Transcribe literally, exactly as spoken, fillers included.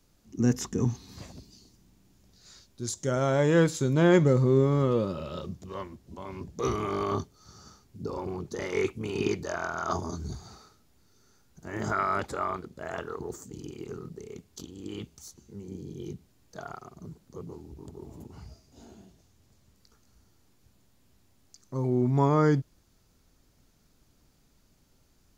Let's go. The sky is the neighborhood. Bum, bum, bum. Don't take me down. I'm hot on the battlefield. It keeps me down. Oh my.